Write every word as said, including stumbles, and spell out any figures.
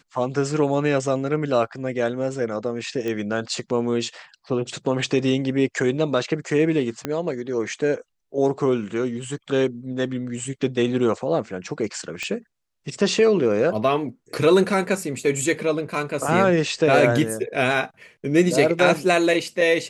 fantezi romanı yazanların bile aklına gelmez yani. Adam işte evinden çıkmamış, kılıç tutmamış, dediğin gibi köyünden başka bir köye bile gitmiyor ama gidiyor işte ork öldürüyor. Yüzükle ne bileyim yüzükle deliriyor falan filan. Çok ekstra bir şey. İşte şey oluyor ya. Adam kralın kankasıyım işte, Cüce Kral'ın Ha kankasıyım. işte Ha git yani. ha, ne diyecek? Nereden Elflerle işte